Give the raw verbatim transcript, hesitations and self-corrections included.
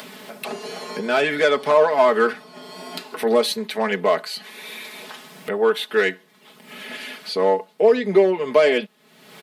And now you've got a power auger for less than twenty bucks. It works great. So, or you can go and buy a